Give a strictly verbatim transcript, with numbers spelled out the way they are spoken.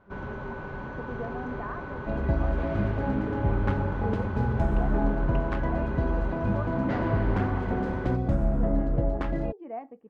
Você podia mandar, indireta que